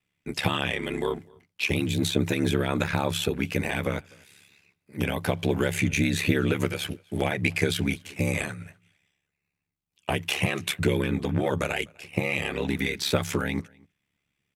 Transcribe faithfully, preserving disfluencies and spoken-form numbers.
time, and we're changing some things around the house so we can have a, you know, a couple of refugees here live with us. Why? Because we can. I can't go in the war, but I can alleviate suffering